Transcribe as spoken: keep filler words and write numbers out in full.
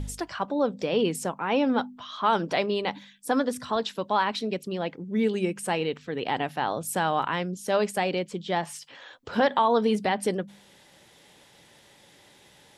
just a couple of days. So I am pumped. I mean, some of this college football action gets me like really excited for the N F L. So I'm so excited to just put all of these bets into